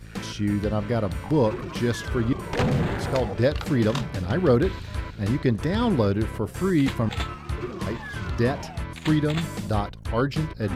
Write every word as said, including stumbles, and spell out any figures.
you that I've got a book just for you. It's called Debt Freedom, and I wrote it, and you can download it for free from debt freedom dot argent